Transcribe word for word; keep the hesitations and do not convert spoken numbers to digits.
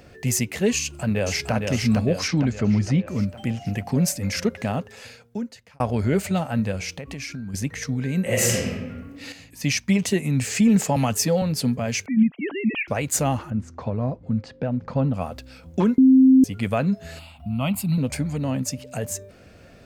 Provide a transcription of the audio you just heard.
die sie Krisch an der Staatlichen an der Hochschule für Musik und Bildende Kunst in Stuttgart und Caro Höfler an der Städtischen Musikschule in Essen. Sie spielte in vielen Formationen, zum Beispiel mit Irene Schweizer, Hans Koller und Bernd Konrad. Und sie gewann neunzehnhundertfünfundneunzig als